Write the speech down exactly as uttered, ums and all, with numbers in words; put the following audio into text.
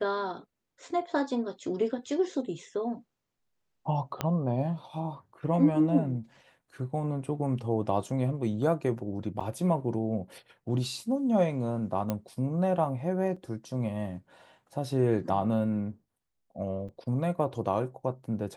진짜 스냅 사진 같이 우리가 찍을 수도 있어. 아 그렇네. 아 음. 그러면은 그거는 쪼금 더 나중에 한번 이야기해 보고 우리 마지막으로 우리 신혼여행은 나는 국내랑 해외 둘 중에 사실 음. 나는 어 국내가 더 나을 것 같은데